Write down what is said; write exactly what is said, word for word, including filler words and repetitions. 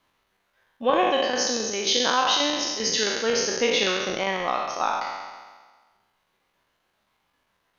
One of the customization options is to replace the picture with an analog clock.